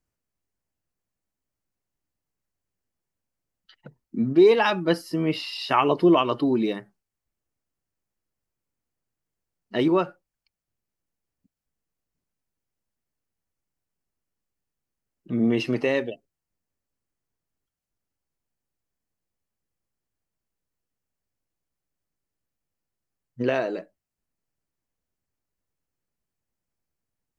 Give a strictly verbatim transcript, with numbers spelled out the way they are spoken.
بيلعب بس مش على طول على طول يعني. ايوه. مش متابع. لا لا.